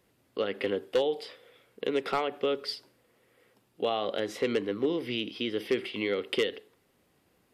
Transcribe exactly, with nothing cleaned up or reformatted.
like an adult in the comic books, while as him in the movie, he's a fifteen-year-old kid.